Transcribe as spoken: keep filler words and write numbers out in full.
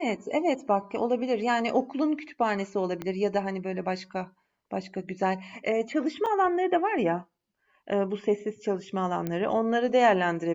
Evet, evet bak olabilir. Yani okulun kütüphanesi olabilir ya da hani böyle başka başka güzel Ee, çalışma alanları da var ya. e, bu sessiz çalışma alanları. Onları değerlendirebiliriz.